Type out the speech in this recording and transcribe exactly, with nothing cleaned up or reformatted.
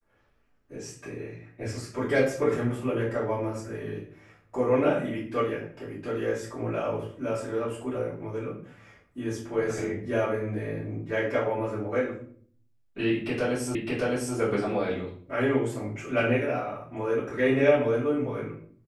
Este, eso es porque antes, por ejemplo, solo había caguamas de Corona y Victoria, que Victoria es como la, os- la cerveza oscura de Modelo, y después Ok. ya venden, ya hay caguamas de Modelo. ¿Y qué tal es, y qué tal es esa cerveza modelo? A mí me gusta mucho. La negra Modelo, porque hay negra Modelo y Modelo.